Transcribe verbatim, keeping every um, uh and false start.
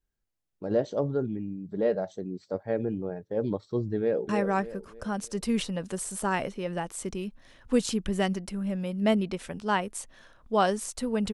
ملهاش افضل من بلاد عشان يستوحيها منه، يعني فاهم، مصاص دماء. Hierarchical constitution of the society of that city, which he presented to him in many different lights, was, to